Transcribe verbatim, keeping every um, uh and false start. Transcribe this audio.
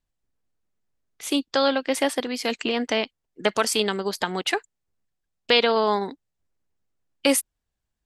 Sí, todo lo que sea servicio al cliente de por sí no me gusta mucho, pero es